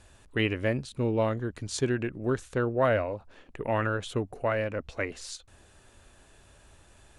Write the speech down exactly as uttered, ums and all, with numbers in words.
Great events no longer considered it worth their while to honor so quiet a place.